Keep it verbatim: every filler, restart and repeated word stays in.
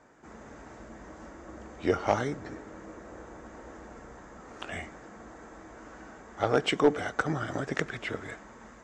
You hide. Hey, I'll let you go back. Come on, I want to take a picture of you.